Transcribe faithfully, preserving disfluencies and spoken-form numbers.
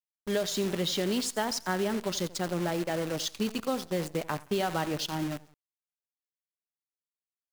Los impresionistas habían cosechado la ira de los críticos desde hacía varios años.